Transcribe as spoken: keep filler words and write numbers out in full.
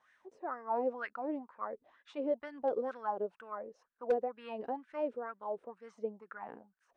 Since her arrival at Gardencourt, she had been but little out of doors, the weather being unfavorable for visiting the grounds.